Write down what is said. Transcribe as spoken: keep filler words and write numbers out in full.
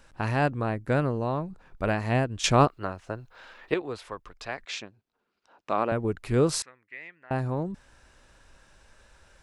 I had my gun along, but I hadn't shot nothing. It was for protection. Thought I would kill some game nigh home.